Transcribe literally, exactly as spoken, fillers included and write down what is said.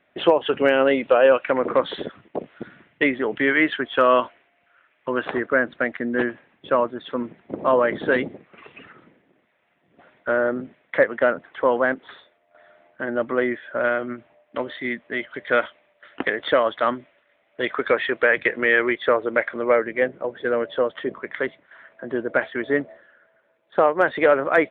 So whilst looking around eBay, I come across these little beauties, which are obviously a brand spanking new chargers from R A C, um, capable of going up to twelve amps, and I believe um, obviously the quicker I get the charge done, the quicker I should better get me a recharger back on the road again. Obviously I don't want to charge too quickly and do the batteries in. So I've managed to get out of eight